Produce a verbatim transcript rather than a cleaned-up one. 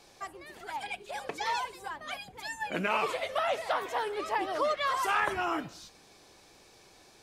Enough! My son telling the tale! Silence!